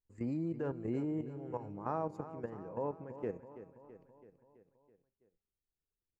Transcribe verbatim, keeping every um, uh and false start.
Vida mesmo, normal, só que melhor, como é que é?